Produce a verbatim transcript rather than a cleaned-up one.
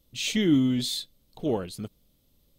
choose chords. And the